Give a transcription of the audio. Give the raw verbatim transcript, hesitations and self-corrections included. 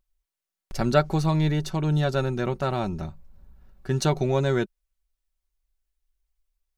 잠자코 성일이 철훈이 하자는 대로 따라한다. 근처 공원에 외